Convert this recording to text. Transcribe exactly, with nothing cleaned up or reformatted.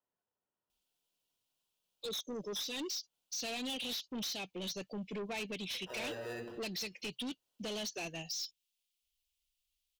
Els concursants seran els responsables de comprovar i verificar l'exactitud de les dades.